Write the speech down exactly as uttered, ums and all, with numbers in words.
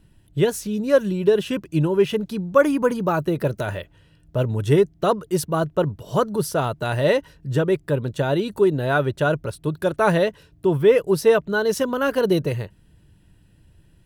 यह senior leadership innovation की बड़ी बड़ी बातें करता है पर मुझे तब इस बात पर बहुत गुस्सा आता है जब एक कर्मचारी कोई नया विचार प्रस्तुत करता है तो वे उसे अपनाने से मना कर देते हैं।